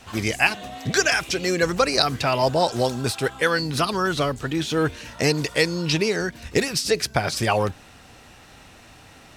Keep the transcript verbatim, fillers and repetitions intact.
Media app. Good afternoon, everybody. I'm Todd Albaugh, along with Mister Aaron Zommers, our producer and engineer. It is six past the hour.